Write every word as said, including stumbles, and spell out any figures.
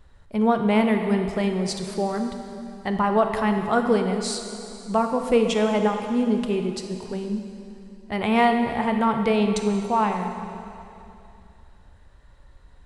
In what manner Gwynplaine was deformed, and by what kind of ugliness, Barkilphedro had not communicated to the Queen, and Anne had not deigned to inquire.